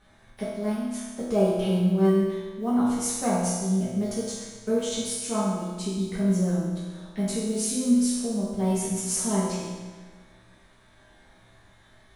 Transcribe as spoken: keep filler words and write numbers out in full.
At length the day came when one of his friends, being admitted, urged him strongly to be condoned, and to resume his former place in society.